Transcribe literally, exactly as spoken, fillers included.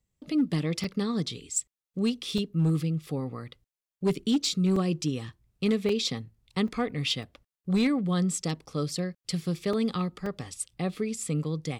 developing better technologies. We keep moving forward. With each new idea, innovation, and partnership, we're one step closer to fulfilling our purpose every single day.